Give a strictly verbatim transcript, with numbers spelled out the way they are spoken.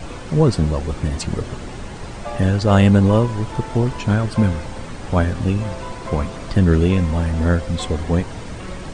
I was in love with Nancy River, as I am in love with the poor child's memory, quietly, quite tenderly in my American sort of way.